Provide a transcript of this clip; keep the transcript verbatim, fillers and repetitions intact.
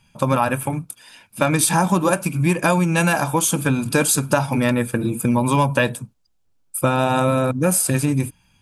طبعا عارفهم. فمش هاخد وقت كبير قوي ان انا اخش في الترس بتاعهم، يعني في ال- في المنظومه بتاعتهم. فبس يا سيدي.